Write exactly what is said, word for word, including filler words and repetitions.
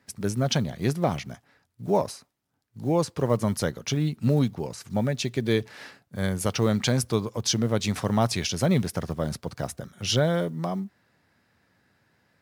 bez znaczenia, jest ważne. Głos. Głos prowadzącego, czyli mój głos. W momencie, kiedy zacząłem często otrzymywać informacje, jeszcze zanim wystartowałem z podcastem, że mam